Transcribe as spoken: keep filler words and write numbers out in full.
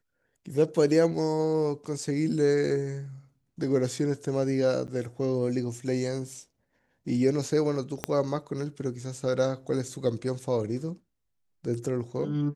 Quizás podríamos conseguirle decoraciones temáticas del juego League of Legends. Y yo no sé, bueno, tú juegas más con él, pero quizás sabrás cuál es su campeón favorito dentro del juego.